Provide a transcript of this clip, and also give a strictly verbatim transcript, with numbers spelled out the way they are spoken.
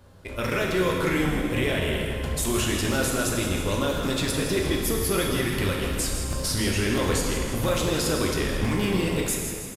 Радио Крым Реалии. Слушайте нас на средних волнах на частоте пятьсот сорок девять килогерц. Свежие новости, важные события, мнения экспертов.